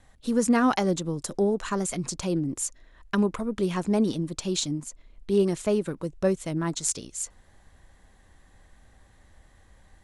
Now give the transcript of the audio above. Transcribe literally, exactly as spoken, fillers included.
He was now eligible to all palace entertainments, and would probably have many invitations, being a favourite with both their majesties.